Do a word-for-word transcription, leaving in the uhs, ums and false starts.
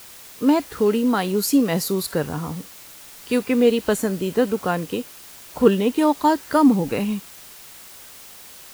मैं थोड़ी मायूसी महसूस कर रहा हूँ क्योंकि मेरी पसंदीदा दुकान के खुलने के औकात कम हो गए हैं।